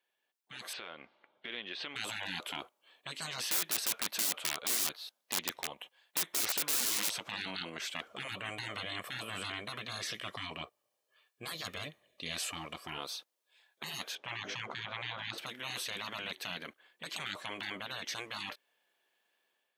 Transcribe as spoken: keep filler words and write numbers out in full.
Wilson, birincisi mezuniyatı. İkincisi disapitiyatı, evet, dedi Kont. İlk başta böyle olması planlanmıştı ama dünden beri infaz düzeninde bir değişiklik oldu. Ne gibi? Diye sordu Frans. Evet, dün akşam Kardinal Raspagliose ile birlikteydim. İki mahkumdan biri için bir art...